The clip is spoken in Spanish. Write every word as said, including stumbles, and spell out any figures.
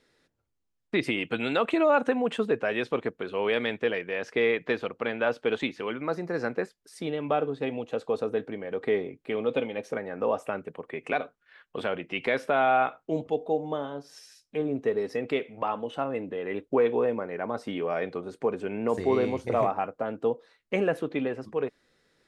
Sí, sí, pues no, no quiero darte muchos detalles porque pues obviamente la idea es que te sorprendas, pero sí, se vuelven más interesantes. Sin embargo, sí hay muchas cosas del primero que, que uno termina extrañando bastante porque claro, o sea, ahorita está un poco más el interés en que vamos a vender el juego de manera masiva, entonces por eso no Sí, podemos trabajar tanto en las sutilezas, por ejemplo.